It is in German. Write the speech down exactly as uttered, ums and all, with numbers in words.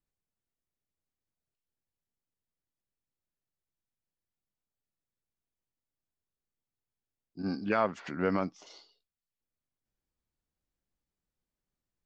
Hm, Ja, wenn man